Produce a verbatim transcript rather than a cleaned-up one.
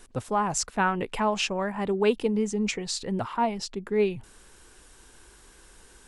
The flask found at Calshor had awakened his interest in the highest degree.